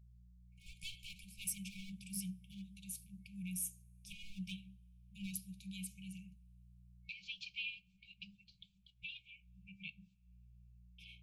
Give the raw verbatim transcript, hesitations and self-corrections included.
A influência de outros e outras culturas que mudem o nosso português, por exemplo. A gente tem a cultura muito do também, né?